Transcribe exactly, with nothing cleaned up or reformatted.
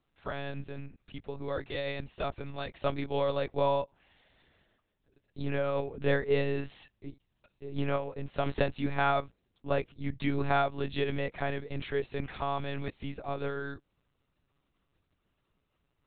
friends and people who are gay and stuff, and like some people are like, well, you know, there is, you know, in some sense you have, like, you do have legitimate kind of interests in common with these other